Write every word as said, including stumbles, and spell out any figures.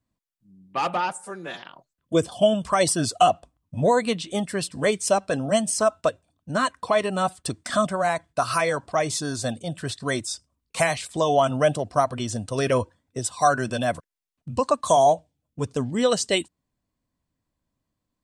Bye-bye for now. With home prices up, mortgage interest rates up, and rents up, but not quite enough to counteract the higher prices and interest rates, cash flow on rental properties in Toledo is harder than ever. Book a call with the real estate